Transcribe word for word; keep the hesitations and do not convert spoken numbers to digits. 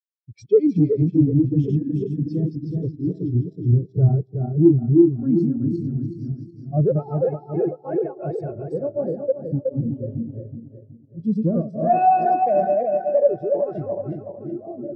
Exchange just